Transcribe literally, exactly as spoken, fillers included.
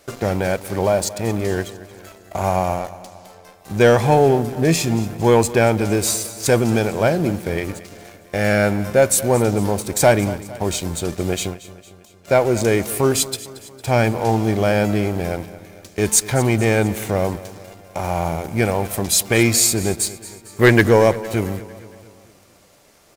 worked on that for the last ten years. Uh, their whole mission boils down to this seven-minute landing phase, and that's one of the most exciting portions of the mission. That was a first-time only landing, and it's coming in from, uh, you know, from space, and it's going to go up to